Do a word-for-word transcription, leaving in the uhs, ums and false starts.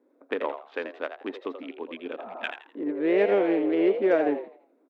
però senza questo tipo di gratuità. Il vero rimedio alle